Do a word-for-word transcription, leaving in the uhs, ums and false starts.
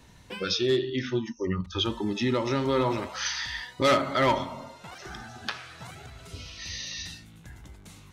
Pour passer, il faut du pognon. De toute façon, comme on dit, l'argent va à l'argent. Voilà, alors.